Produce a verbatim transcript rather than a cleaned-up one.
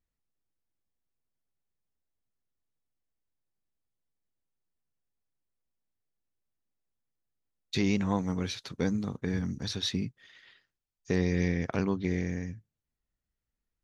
Sí, no, me parece estupendo. Eh, eso sí, eh, algo que,